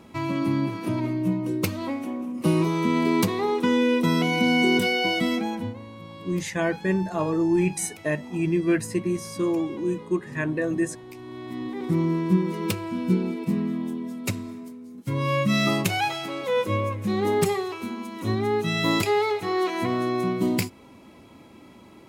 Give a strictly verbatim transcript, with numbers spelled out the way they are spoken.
We sharpened our wits at university so we could handle this.